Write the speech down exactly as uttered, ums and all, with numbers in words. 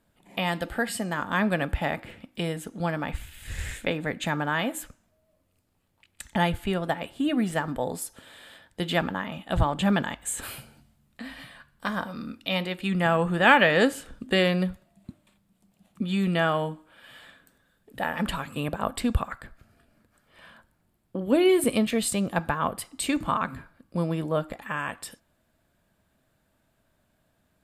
And the person that I'm going to pick is one of my favorite Geminis. And I feel that he resembles the Gemini of all Geminis. um, and if you know who that is, then you know that I'm talking about Tupac. What is interesting about Tupac when we look at